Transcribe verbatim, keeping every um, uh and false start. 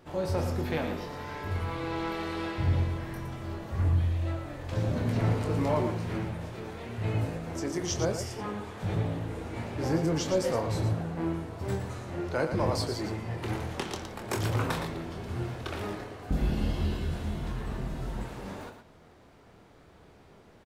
Äußerst gefährlich. Guten Morgen. Sind Sie gestresst? Sie sehen so gestresst aus. Da hätten wir was für Sie.